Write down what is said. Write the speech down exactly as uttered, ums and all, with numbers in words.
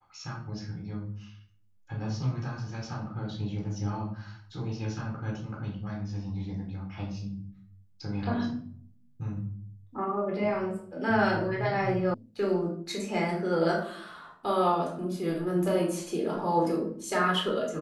下不成就。可能是因为当时在上课，所以觉得只要做一些上课、听课以外的事情，就觉得比较开心，这个样子。啊，嗯哦，这样子，那嗯，你们大概有就之前和呃同学们在一起，然后就瞎扯，就